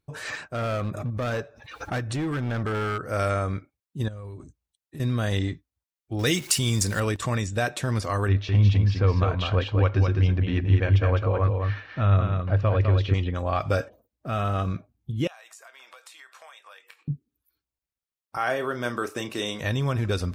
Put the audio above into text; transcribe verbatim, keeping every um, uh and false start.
Um, but I do remember, um, you know, in my late teens and early twenties, that term was already changing, changing so, so much. much. Like, like, what does what it mean to be an evangelical? evangelical? Um, um, I felt like I it was like changing a lot. But um, yeah, I mean, but to your point, like, I remember thinking anyone who doesn't